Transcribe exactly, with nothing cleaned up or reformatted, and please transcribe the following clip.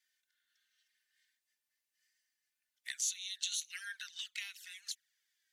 And so you just learn to look at things